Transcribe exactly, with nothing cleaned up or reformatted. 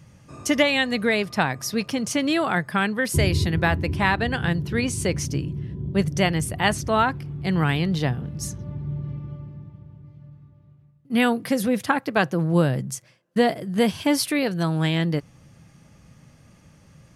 Today on the Grave Talks, we continue our conversation about the cabin on three sixty with Dennis Estlock and Ryan Jones. Now, because we've talked about the woods, the the history of the land